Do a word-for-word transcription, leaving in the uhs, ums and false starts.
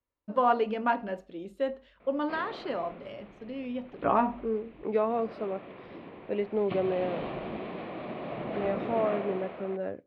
Var ligger marknadspriset? Och man lär sig av det. Så det är ju jättebra. Mm. Jag har också varit väldigt noga med när jag har mina kunder